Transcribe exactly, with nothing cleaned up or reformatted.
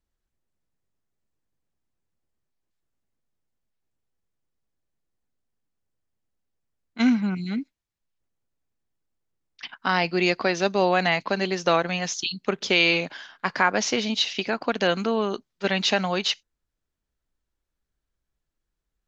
Uhum. Ai, guria, coisa boa, né? Quando eles dormem assim, porque acaba se a gente fica acordando durante a noite.